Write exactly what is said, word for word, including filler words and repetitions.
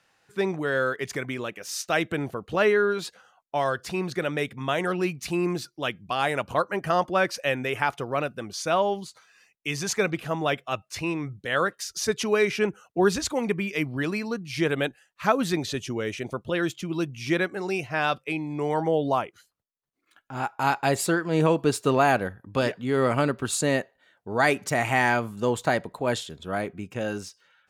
thing where it's going to be like a stipend for players? Are teams going to make minor league teams like buy an apartment complex and they have to run it themselves? Is this going to become like a team barracks situation, or is this going to be a really legitimate housing situation for players to legitimately have a normal life? I, I, I certainly hope it's the latter, but yeah. You're one hundred percent right to have those type of questions, right? Because